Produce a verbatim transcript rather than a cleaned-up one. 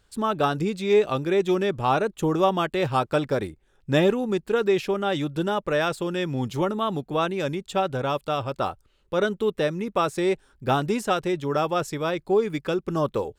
માં ગાંધીજીએ અંગ્રેજોને ભારત છોડવા માટે હાકલ કરી. નહેરુ મિત્રદેશોના યુદ્ધના પ્રયાસોને મૂંઝવણમાં મૂકવાની અનિચ્છા ધરાવતા હતા, પરંતુ તેમની પાસે ગાંધી સાથે જોડાવા સિવાય કોઈ વિકલ્પ નહોતો.